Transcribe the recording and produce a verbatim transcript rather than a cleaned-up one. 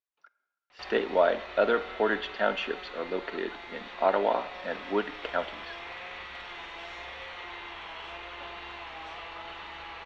Statewide, other Portage Townships are located in Ottawa and Wood counties.